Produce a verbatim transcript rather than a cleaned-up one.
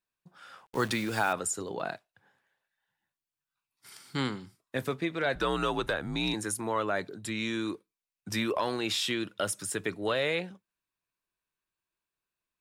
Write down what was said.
or do you have a silhouette? Hmm. And for people that don't know what that means, it's more like, do you do you only shoot a specific way?